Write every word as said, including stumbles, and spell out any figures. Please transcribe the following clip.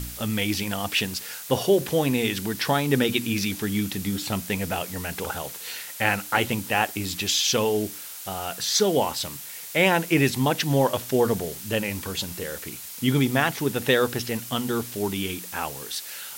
amazing options. The whole point is we're trying to make it easy for you to do something about your mental health. And I think that is just so, uh, so awesome. And it is much more affordable than in-person therapy. You can be matched with a therapist in under forty-eight hours.